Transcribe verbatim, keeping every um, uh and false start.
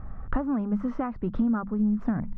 Presently, Missus Saxby came up looking concerned.